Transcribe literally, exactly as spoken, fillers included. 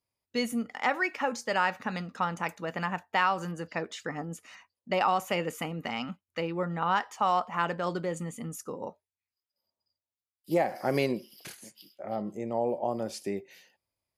business, every coach that I've come in contact with, and I have thousands of coach friends, they all say the same thing. They were not taught how to build a business in school. Yeah. I mean, um, in all honesty,